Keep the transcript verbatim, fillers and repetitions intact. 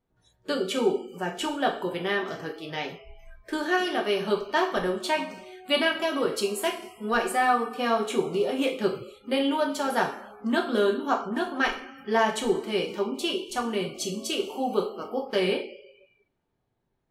tự chủ và trung lập của Việt Nam ở thời kỳ này. Thứ hai là về hợp tác và đấu tranh. Việt Nam theo đuổi chính sách ngoại giao theo chủ nghĩa hiện thực nên luôn cho rằng nước lớn hoặc nước mạnh là chủ thể thống trị trong nền chính trị khu vực và quốc tế.